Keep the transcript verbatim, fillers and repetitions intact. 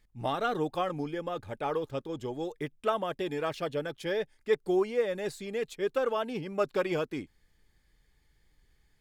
મારા રોકાણ મૂલ્યમાં ઘટાડો થતો જોવો એટલા માટે નિરાશાજનક છે કે કોઈએ એન એસ ઈ ને છેતરવાની હિંમત કરી હતી.